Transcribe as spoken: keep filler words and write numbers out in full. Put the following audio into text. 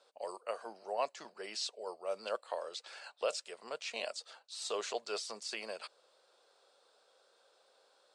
or, or who want to race or run their cars, let's give them a chance. Social distancing at